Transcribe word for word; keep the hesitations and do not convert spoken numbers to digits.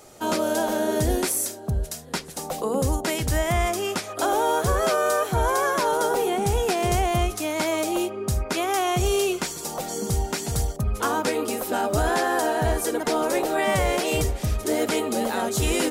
Hours. Oh, baby. Oh, oh, yeah, yeah, yeah, yeah. I'll bring you flowers in the pouring rain. Living without you